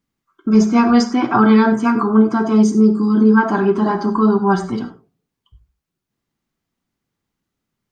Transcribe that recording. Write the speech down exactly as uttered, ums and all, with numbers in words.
Besteak beste, aurrerantzean Komunitatea izeneko orri bat argitaratuko dugu astero.